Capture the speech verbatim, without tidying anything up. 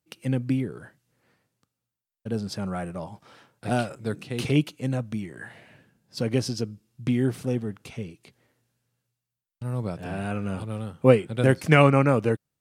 in a beer. That doesn't sound right at all. Uh, They're cake? Cake in a beer. So I guess it's a beer-flavored cake. I don't know about that. Uh, I don't know. I don't know. Wait, they're no, no, no. They're